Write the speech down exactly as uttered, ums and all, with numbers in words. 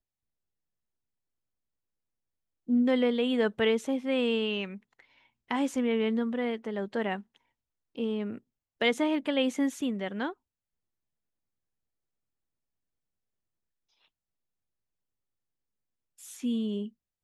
No lo he leído, pero ese es de... Ay, se me olvidó el nombre de, de la autora. Em, pero ese es el que le dicen Cinder, ¿no? Sí.